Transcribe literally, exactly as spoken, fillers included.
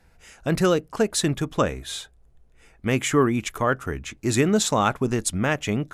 until it clicks into place. Make sure each cartridge is in the slot with its matching